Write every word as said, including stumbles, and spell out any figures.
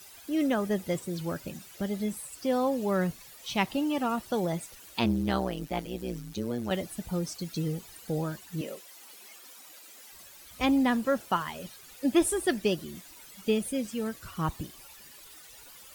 you know that this is working, but it is still worth checking it off the list and knowing that it is doing what it's supposed to do for you. And number five, this is a biggie. This is your copy.